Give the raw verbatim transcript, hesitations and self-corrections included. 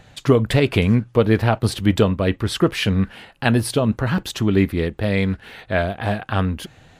drug taking, but it happens to be done by prescription, and it's done perhaps to alleviate pain uh, and